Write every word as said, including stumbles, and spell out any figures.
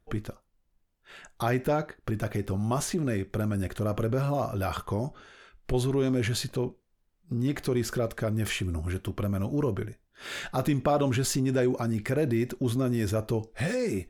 dopyta. Aj tak, pri takejto masívnej premene, ktorá prebehla ľahko, pozorujeme, že si to niektorí skrátka nevšimnú, že tú premenu urobili. A tým pádom, že si nedajú ani kredit, uznanie za to, hej,